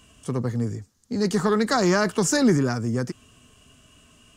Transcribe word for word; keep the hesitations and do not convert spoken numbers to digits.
αυτό το παιχνίδι. Είναι και χρονικά, η ΑΕΚ το θέλει δηλαδή, γιατί